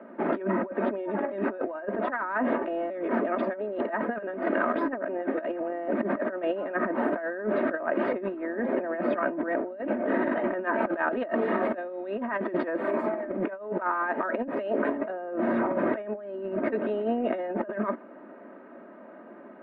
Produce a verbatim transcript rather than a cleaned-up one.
give what the community's input was to try, and in our seventy that's seven hours seven input for me, and I had served for like two years in a restaurant in Brentwood, and that's about it. So we had to just go by our instincts of family cooking and Southern hospitality.